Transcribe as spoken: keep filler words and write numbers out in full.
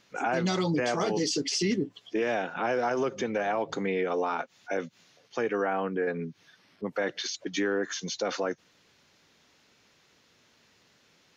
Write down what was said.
They not only dabbled, tried, they succeeded. Yeah, I, I looked into alchemy a lot. I've played around and went back to spagyrics and stuff like